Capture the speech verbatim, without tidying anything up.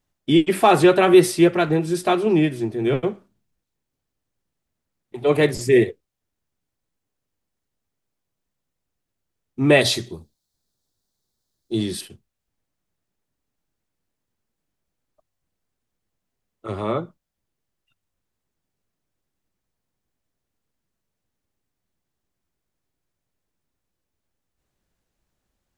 e fazer a travessia para dentro dos Estados Unidos, entendeu? Então quer dizer, México, isso. Aham.